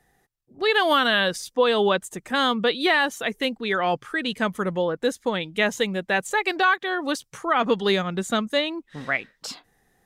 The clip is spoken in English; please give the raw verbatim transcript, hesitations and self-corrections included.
We don't want to spoil what's to come, but yes, I think we are all pretty comfortable at this point guessing that that second Doctor was probably onto something. Right.